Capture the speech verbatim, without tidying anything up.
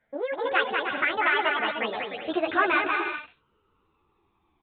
You guys have to find a ride that's right for you. Because at CarMax,